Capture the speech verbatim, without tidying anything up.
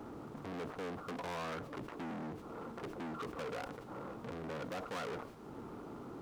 and the change from R to T to C for playback. And uh, that's why it was